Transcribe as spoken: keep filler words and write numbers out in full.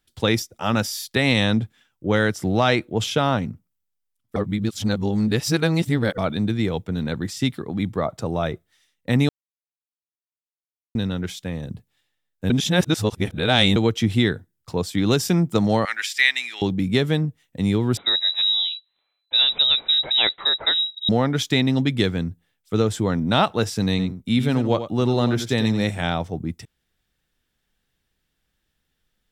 placed on a stand where its light will shine. Or be into the open, and every secret will be brought to light. Anyone and understand. And this will get that I into what you hear. The closer you listen, the more understanding you will be given, and you'll receive. More understanding will be given. For those who are not listening, even, even what little understanding they have will be taken.